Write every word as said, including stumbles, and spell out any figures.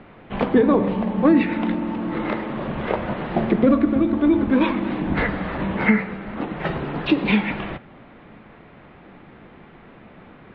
¿Qué pedo? ¡Ay! ¿Qué pedo, qué pedo, qué pedo, qué pedo?